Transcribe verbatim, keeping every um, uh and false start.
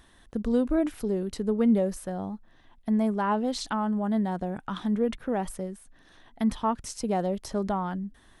The bluebird flew to the window-sill, and they lavished on one another a hundred caresses, and talked together till dawn.